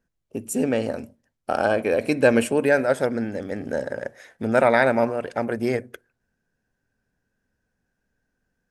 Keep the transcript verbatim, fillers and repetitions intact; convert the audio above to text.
تتسمع يعني. آه، اكيد ده مشهور يعني، ده اشهر من من آه، من نار على العالم، عمرو عمرو دياب.